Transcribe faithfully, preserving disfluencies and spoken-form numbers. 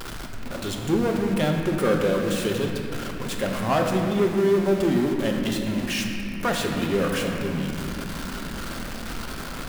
Let us do what we can to curtail this visit, which can hardly be agreeable to you and is inexpressibly irksome to me.